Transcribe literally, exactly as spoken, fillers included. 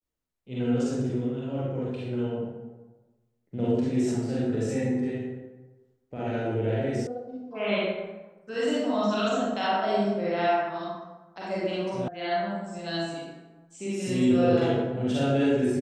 y no nos sentimos mejor porque no, no utilizamos el presente para lograr eso. Ok. Entonces es como solo sentarte y esperar, ¿no? A que el tiempo Cla- ya no funciona así. Sí, tienes Sí, toda la porque razón. muchas veces